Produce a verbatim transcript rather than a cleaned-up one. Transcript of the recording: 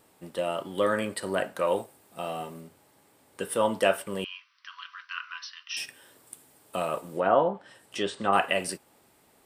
and uh, learning to let go. Um, the film definitely delivered that message uh, well, just not executed